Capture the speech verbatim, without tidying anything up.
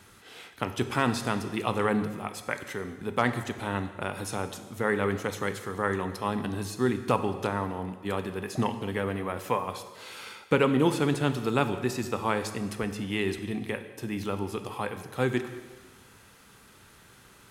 Kind of Japan stands at the other end of that spectrum. The Bank of Japan uh, has had very low interest rates for a very long time and has really doubled down on the idea that it's not going to go anywhere fast. But I mean, also in terms of the level, this is the highest in twenty years. We didn't get to these levels at the height of the COVID